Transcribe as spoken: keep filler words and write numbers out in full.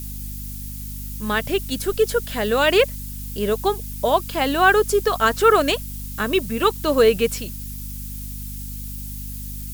মাঠে কিছু কিছু খেলোয়াড়ের এরকম অখেলোয়াড়োচিত আচরণে আমি বিরক্ত হয়ে গেছি।